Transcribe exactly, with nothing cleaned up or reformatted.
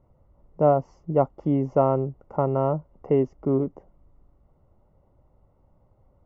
Does Yakizakana taste good?